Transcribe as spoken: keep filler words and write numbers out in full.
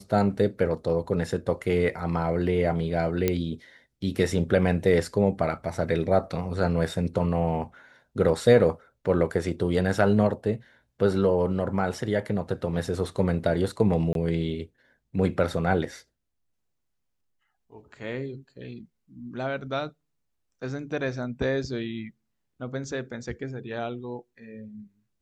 constante, pero todo con ese toque amable, amigable y, y que simplemente es como para pasar el rato, o sea, no es en tono grosero, por lo que si tú vienes al norte, pues lo normal sería que no te tomes esos comentarios como muy, muy personales. Ok, ok. La verdad es interesante eso y no pensé, pensé que sería algo... eh,